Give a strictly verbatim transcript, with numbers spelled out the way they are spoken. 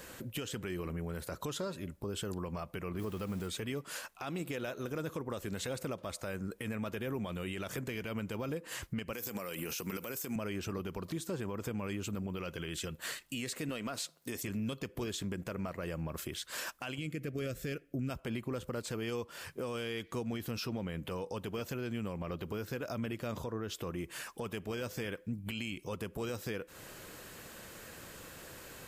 Yo siempre digo lo mismo en estas cosas, y puede ser broma, pero lo digo totalmente en serio. A mí que la, las grandes corporaciones se gasten la pasta en, en el material humano y en la gente que realmente vale, me parece maravilloso. Me lo parecen maravillosos los deportistas y me parece maravilloso en el mundo de la televisión. Y es que no hay más. Es decir, no te puedes inventar más Ryan Murphys. Alguien que te puede hacer unas películas para H B O eh, como hizo en su momento, o te puede hacer The New Normal, o te puede hacer American Horror Story, o te puede hacer Glee, o te puede hacer...